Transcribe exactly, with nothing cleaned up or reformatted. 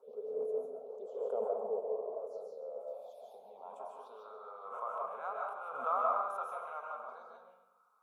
Acest foarte nereat, dar s-a terminat.